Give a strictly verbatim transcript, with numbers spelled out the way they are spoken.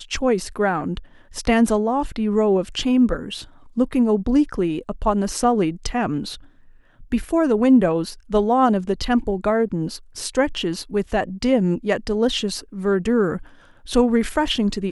choice ground, stands a lofty row of chambers, looking obliquely upon the sullied Thames. Before the windows, the lawn of the Temple Gardens stretches with that dim yet delicious verdure, so refreshing to the